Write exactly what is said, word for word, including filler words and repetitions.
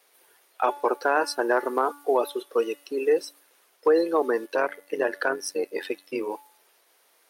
Aportadas al arma o a sus proyectiles, pueden aumentar el alcance efectivo.